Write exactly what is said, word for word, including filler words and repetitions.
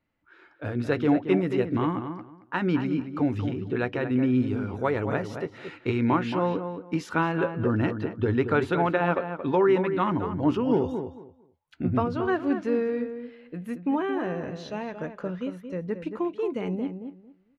Euh, nous accueillons immédiatement Amélie Convier de l'Académie euh, Royal West et Marshall Israel Burnett de l'école secondaire Laurier McDonald. Bonjour. Bonjour à vous deux. Dites-moi, euh, cher choriste, depuis combien d'années